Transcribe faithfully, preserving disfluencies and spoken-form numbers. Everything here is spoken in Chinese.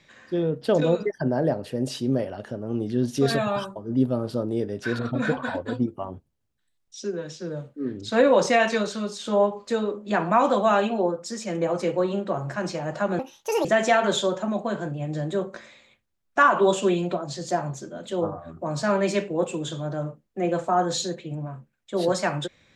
就这种东西就很难两全其美了，可能你就是接受它对啊，好的地方的时候，你也得接受它不好的地方。是的，是的，嗯，所以我现在就是说，就养猫的话，因为我之前了解过英短，看起来它们就是你在家的时候，它们会很粘人，就大多数英短是这样子的，就啊，网上那些博主什么的那个发的视频嘛，就我是想。